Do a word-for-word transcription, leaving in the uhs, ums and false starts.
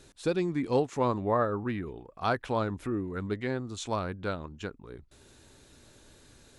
Setting the Ultron wire reel, I climbed through and began to slide down gently.